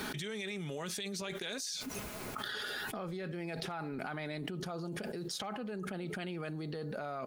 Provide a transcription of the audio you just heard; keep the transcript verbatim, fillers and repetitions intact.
Doing any more things like this? Oh, we are doing a ton. I mean, in two thousand twenty, it started in twenty twenty when we did uh,